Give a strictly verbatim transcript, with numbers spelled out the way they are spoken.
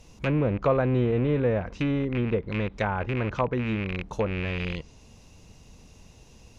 มันเหมือนกรณีนี่เลยอะที่มีเด็กอเมริกาที่มันเข้าไปยิงคนใน